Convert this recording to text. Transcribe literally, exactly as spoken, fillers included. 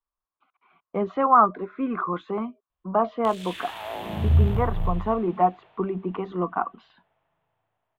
El seu altre fill José va ser advocat i tingué responsabilitats polítiques locals.